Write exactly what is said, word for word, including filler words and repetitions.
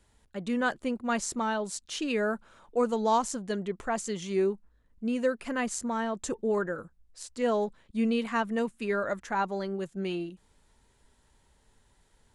I do not think my smiles cheer, or the loss of them depresses you. Neither can I smile to order. Still, you need have no fear of traveling with me.